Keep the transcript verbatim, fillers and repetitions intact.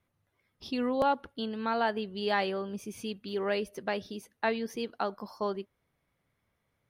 He grew up in Maladiville, Mississippi, raised by his abusive alcoholic father.